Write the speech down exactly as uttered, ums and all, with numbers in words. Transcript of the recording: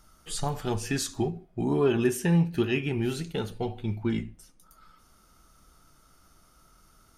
To San Francisco, we were listening to reggae music and smoking weed.